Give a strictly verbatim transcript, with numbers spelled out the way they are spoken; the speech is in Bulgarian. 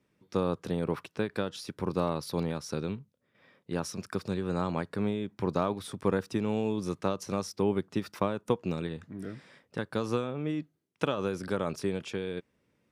от тренировките, каза, че си продава Sony а седем. И аз съм такъв, нали, веднага майка ми продава го супер ефтино, за тази цена с този обектив, това е топ, нали? Да. Тя каза, ми трябва да е с гаранция, иначе